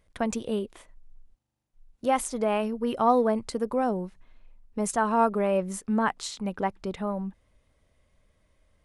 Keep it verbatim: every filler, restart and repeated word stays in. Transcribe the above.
twenty-eighth. Yesterday we all went to the Grove, Mister Hargrave's much-neglected home.